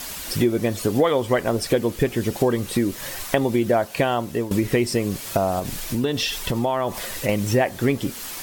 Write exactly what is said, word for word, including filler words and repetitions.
to do against the Royals. Right now, the scheduled pitchers, according to M L B dot com, they will be facing um, Lynch tomorrow and Zach Greinke